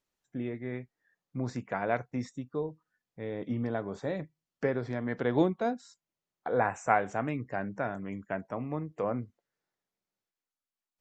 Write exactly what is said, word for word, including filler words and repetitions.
despliegue musical, artístico, eh, y me la gocé. Pero si me preguntas, la salsa me encanta, me encanta un montón.